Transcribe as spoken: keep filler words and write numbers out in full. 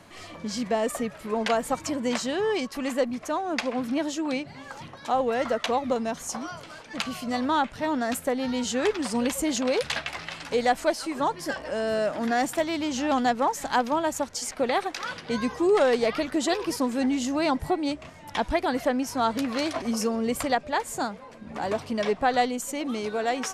J'ai dit bah c'est, on va sortir des jeux et tous les habitants pourront venir jouer. Ah ouais d'accord, bah merci. Et puis finalement après on a installé les jeux, ils nous ont laissé jouer. Et la fois suivante, euh, on a installé les jeux en avance, avant la sortie scolaire. Et du coup, il euh, y a quelques jeunes qui sont venus jouer en premier. Après, quand les familles sont arrivées, ils ont laissé la place, alors qu'ils n'avaient pas la laissée, mais voilà, ils